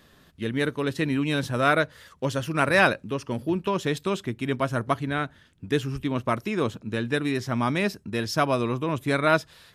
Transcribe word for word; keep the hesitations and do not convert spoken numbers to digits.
Y el miércoles en Iruña, en el Sadar, Osasuna Real. Dos conjuntos, estos que quieren pasar página de sus últimos partidos, del derbi de San Mamés, del sábado los donostiarras,